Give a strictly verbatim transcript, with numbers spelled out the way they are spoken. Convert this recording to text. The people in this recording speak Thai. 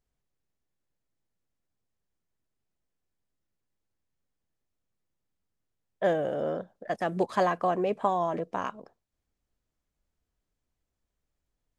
เอออาจจะบุคลากรไม่พอหรือเปล่า